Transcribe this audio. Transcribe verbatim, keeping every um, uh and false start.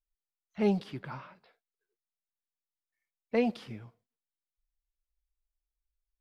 Thank you, God. Thank you.